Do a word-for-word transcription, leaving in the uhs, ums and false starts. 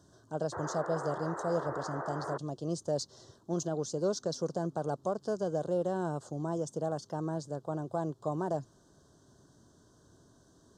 Els responsables de Renfe i els representants dels maquinistes, uns negociadors que surten per la porta de darrere a fumar i a estirar les cames de quan en quan, com ara.